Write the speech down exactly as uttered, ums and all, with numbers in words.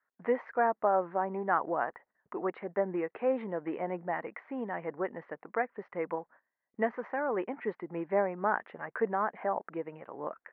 This scrap of I knew not what, but which had been the occasion of the enigmatic scene I had witnessed at the breakfast table, necessarily interested me very much, and I could not help giving it a look.